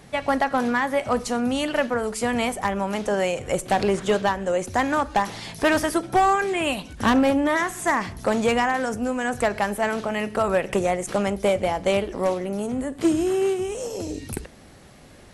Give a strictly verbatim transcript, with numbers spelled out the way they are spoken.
Ya cuenta con más de ocho mil reproducciones al momento de estarles yo dando esta nota, pero se supone, amenaza con llegar a los números que alcanzaron con el cover que ya les comenté de Adele, Rolling in the Deep.